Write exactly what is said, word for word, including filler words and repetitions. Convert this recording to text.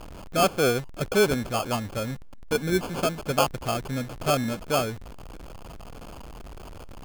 Therefore, according to that lantern, it moves the sensitive appetite in a determinate way.